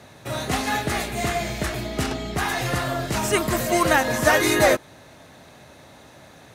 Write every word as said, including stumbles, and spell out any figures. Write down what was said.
Sinkufuna nizalile